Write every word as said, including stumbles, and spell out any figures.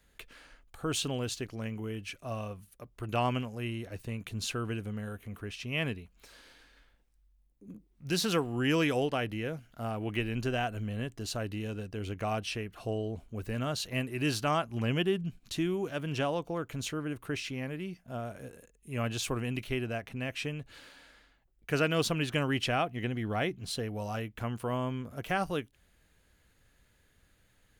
personalistic language of a predominantly, I think, conservative American Christianity. This is a really old idea. Uh, we'll get into that in a minute, this idea that there's a God-shaped hole within us. And it is not limited to evangelical or conservative Christianity. Uh, you know, I just sort of indicated that connection because I know somebody's going to reach out. You're going to be right and say, well, I come from a Catholic